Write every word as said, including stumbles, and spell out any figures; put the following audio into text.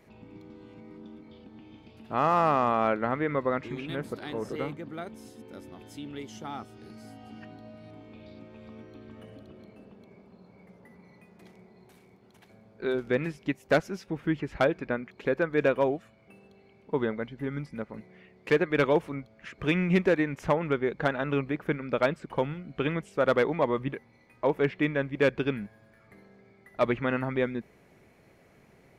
Ah, da haben wir ihm aber ganz schön du schnell vertraut, oder? Ein Sägeblatt, das noch ziemlich scharf ist. Äh, wenn es jetzt das ist, wofür ich es halte, dann klettern wir darauf. Oh, wir haben ganz schön viele Münzen davon. Klettern wir darauf und springen hinter den Zaun, weil wir keinen anderen Weg finden, um da reinzukommen. Bringen uns zwar dabei um, aber wieder auferstehen dann wieder drin. Aber ich meine, dann haben wir eine